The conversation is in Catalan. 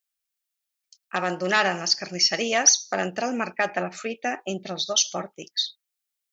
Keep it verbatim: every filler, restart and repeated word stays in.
Abandonaren les carnisseries per entrar al mercat de la fruita entre els dos pòrtics.